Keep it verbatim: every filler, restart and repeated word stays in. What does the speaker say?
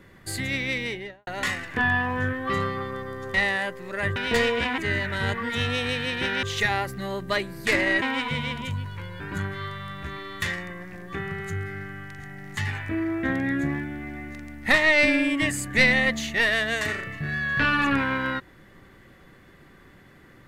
Отвратительно одни частного ели. Эй, диспетчер!